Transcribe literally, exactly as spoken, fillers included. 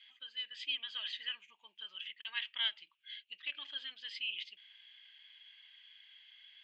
fazer assim, mas olha, se fizermos no computador fica mais prático. E porquê é que não fazemos assim isto?